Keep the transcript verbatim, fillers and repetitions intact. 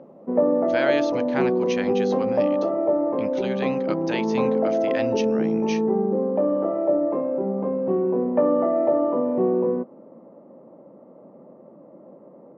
Various mechanical changes were made, including updating of the engine range.